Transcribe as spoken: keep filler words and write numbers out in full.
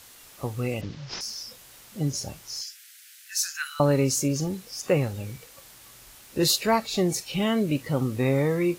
awareness, insights. This is the holiday season. Stay alert. Distractions can become very